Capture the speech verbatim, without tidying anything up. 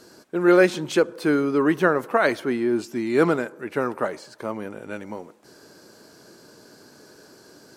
In relationship to the return of Christ, we use the imminent return of Christ. He's coming at any moment.